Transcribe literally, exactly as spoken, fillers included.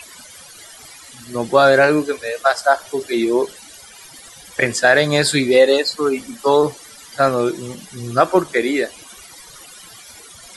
No puede haber algo que me dé más asco que yo pensar en eso y ver eso y, y todo. O sea, no, una porquería.